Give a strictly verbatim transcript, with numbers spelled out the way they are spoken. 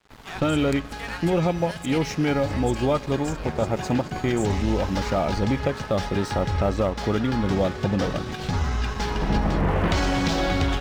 سن لري. نور هم یو شمېر موضوعات لرو خو تر هر څه مخکې وضو احمدشاه اعظمي ته چې تاسو لري تازه کورني او نړیوال خبرونه وړاندې